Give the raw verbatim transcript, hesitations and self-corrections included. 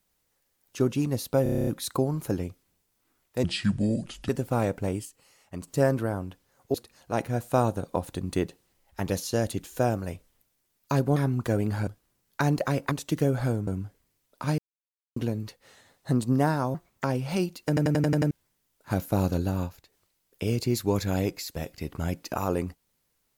Georgina spoke scornfully. Then she walked to the fireplace and turned round, almost like her father often did, and asserted firmly, I am going home, and I am to go home. I England, and now I hate um, Her father laughed. It is what I expected, my darling.